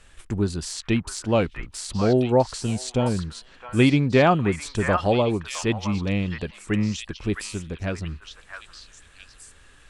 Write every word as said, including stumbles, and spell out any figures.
It was a steep slope with small rocks and stones, leading downwards to the hollow of sedgy land that fringed the cliffs of the chasm.